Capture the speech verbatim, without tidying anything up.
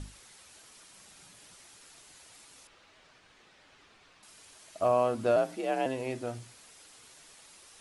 اه، ده في اغاني ايه ده؟